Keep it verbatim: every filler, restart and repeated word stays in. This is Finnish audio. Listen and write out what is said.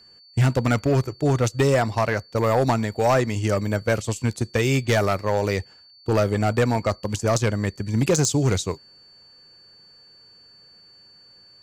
ihan tommoinen puhdas D M-harjoittelu ja oman niin kuin aimin hiominen versus nyt sitten I G L-rooli tulevina demon katsomista ja asioiden miettimistä. Mikä se suhde sun?